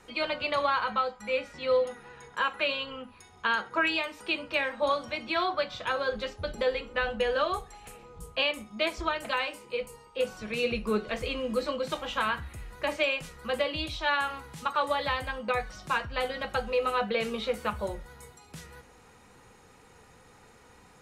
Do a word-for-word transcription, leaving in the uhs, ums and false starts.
video na ginawa about this yung aking uh, Korean skincare haul video, which I will just put the link down below. And this one, guys, it is really good. As in, gustong-gusto ko siya kasi madali siyang makawala ng dark spot, lalo na pag may mga blemishes ako.